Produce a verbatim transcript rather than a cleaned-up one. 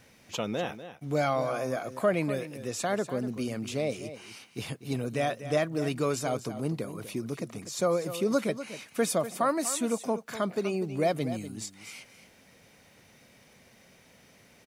on that. Well, uh, according to this article in the B M J, you know, that, that really goes out the window if you look at things. So if you look at, first of all, pharmaceutical company revenues